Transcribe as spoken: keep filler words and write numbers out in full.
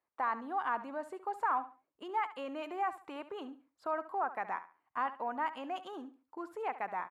ᱛᱟᱱᱤᱭᱚ ᱟᱹᱫᱤᱵᱟᱹᱥᱤ ᱠᱚ ᱥᱟᱶ ᱤᱧᱟᱹᱜ ᱮᱱᱮᱡ ᱨᱮᱭᱟᱜ ᱥᱴᱮᱯ ᱤᱧ ᱥᱚᱲᱠᱚ ᱟᱠᱟᱫᱟ ᱟᱨ ᱚᱱᱟ ᱮᱱᱮᱡ ᱤᱧ ᱠᱩᱥᱤ ᱟᱠᱟᱫᱟ ᱾